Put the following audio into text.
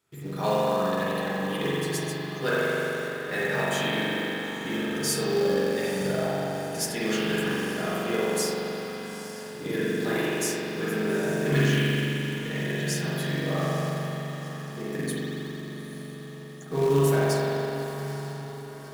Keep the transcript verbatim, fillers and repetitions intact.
You can call on and you just click, and it helps you, you know, distort and uh, distinguish the different uh, fields, you know, planes within the image, and it just helps you uh, make things go a little faster.